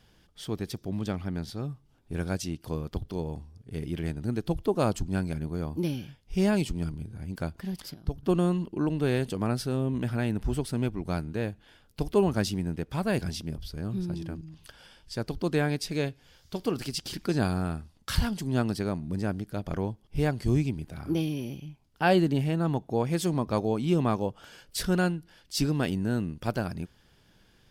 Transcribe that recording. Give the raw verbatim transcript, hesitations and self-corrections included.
수호대책본부장을 하면서 여러 가지 그 독도의 일을 했는데 근데 독도가 중요한 게 아니고요. 네. 해양이 중요합니다. 그러니까 그렇죠. 독도는 울릉도에 조그마한 섬에 하나 있는 부속 섬에 불과한데 독도는 관심이 있는데 바다에 관심이 없어요. 사실은. 음. 자, 독도대항해 책에 독도를 어떻게 지킬 거냐. 가장 중요한 건 제가 뭔지 압니까? 바로 해양 교육입니다. 네. 아이들이 해나 먹고 해수욕만 가고 위험하고 천한 지금만 있는 바다가 아니고